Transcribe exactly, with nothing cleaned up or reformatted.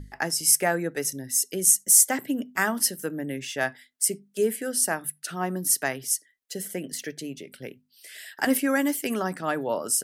as you scale your business is stepping out of the minutiae to give yourself time and space to think strategically. And if you're anything like I was,